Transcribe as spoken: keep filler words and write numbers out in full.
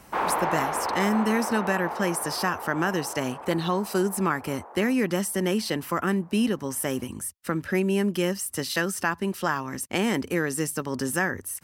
It's the best, and there's no better place to shop for Mother's Day than Whole Foods Market. They're your destination for unbeatable savings, from premium gifts to show-stopping flowers and irresistible desserts.